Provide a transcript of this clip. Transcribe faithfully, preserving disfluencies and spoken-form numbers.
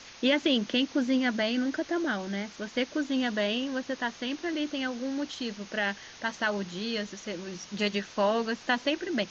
E assim, quem cozinha bem nunca tá mal, né? Se você cozinha bem, você tá sempre ali, tem algum motivo pra passar o dia, se você, o dia de folga, você tá sempre bem.